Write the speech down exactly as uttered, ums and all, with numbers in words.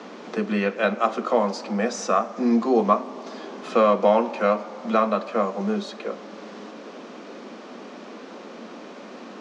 Det blir en afrikansk mässa, ngoma, för barnkör, blandad kör och musiker.